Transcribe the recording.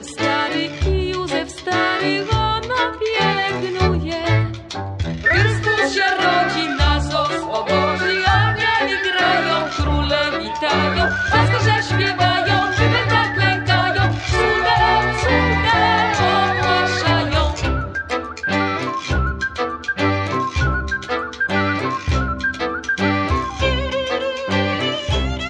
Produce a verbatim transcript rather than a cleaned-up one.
Stary Józef, stary ona pielęgnuje. Chrystus się rodzi na zos oboży, anieli grają, króle witają, pasterze śpiewają, żywy tak lękają, cudem, cudem ogłaszają.